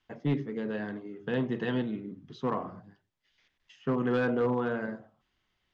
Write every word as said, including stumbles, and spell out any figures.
خفيفة كده يعني، فاهم، تتعمل بسرعة. الشغل بقى اللي هو